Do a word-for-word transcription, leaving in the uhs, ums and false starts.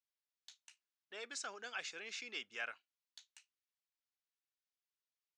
ɗaya bisa huɗun ashirin shine biyar.